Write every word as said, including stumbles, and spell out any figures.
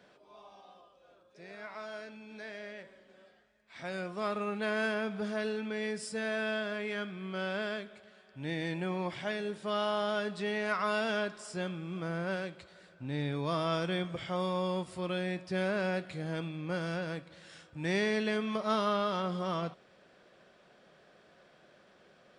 تعني حضرنا بهالمساء يمك ننوح الفاجعة سمك نوار بحفرتك همك نلم آهات